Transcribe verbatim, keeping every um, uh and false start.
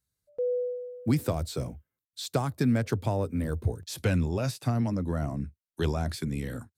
We thought so. Stockton Metropolitan Airport. Spend less time on the ground, relax in the air.